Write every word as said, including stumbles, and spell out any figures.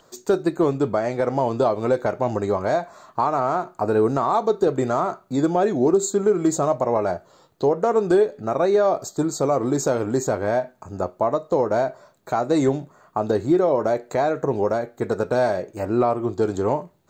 இஷ்டத்துக்கு வந்து பயங்கரமாக வந்து அவங்களே கற்பனை பண்ணிக்குவாங்க. ஆனால் அதில் ஒன்று ஆபத்து அப்படின்னா, இது மாதிரி ஒரு ஸ்டில் ரிலீஸ் ஆனால் பரவாயில்ல, தொடர்ந்து நிறையா ஸ்டில்ஸ் எல்லாம் ரிலீஸ் ஆக ரிலீஸ் ஆக அந்த படத்தோட கதையும் அந்த ஹீரோவோட கேரக்டரும் கூட கிட்டத்தட்ட எல்லாருக்கும் தெரிஞ்சிடும்.